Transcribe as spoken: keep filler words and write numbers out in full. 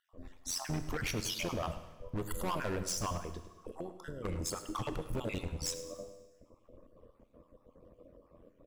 Semi-precious sugar, with fire inside, all turns at copper veins.